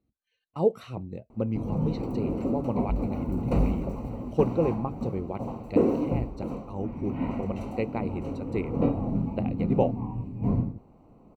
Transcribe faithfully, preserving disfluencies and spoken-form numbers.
outcome เนี่ยมันมีความไม่ชัดเจนว่ามันวัดยังไงดูที่ดีคนก็เลยมักจะไปวัดกันแค่จาก output เพราะมันใกล้ๆเห็นชัดเจนแต่อย่างที่บอก